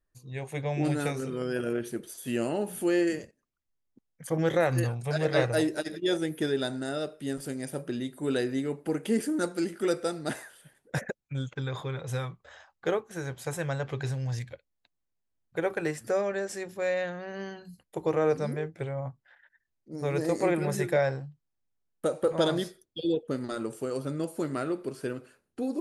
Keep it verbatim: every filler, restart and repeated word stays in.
Yo fui con Una muchas, verdadera decepción fue... fue muy eh, random, fue muy hay, raro. hay- hay días en que de la nada pienso en esa película y digo, ¿por qué es una película tan mala? Te lo juro, o sea, creo que se, se hace mala porque es un musical. Creo que la historia sí fue mm, un poco rara también, pero sobre todo por En el cambio, musical. pa- pa- para No, mí s- todo fue malo, fue, o sea, no fue malo por ser... Pudo